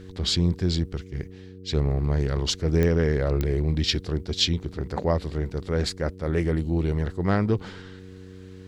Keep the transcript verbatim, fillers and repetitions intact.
fotosintesi, perché siamo ormai allo scadere. Alle undici e trentacinque, trentaquattro, trentatré scatta Lega Liguria, mi raccomando.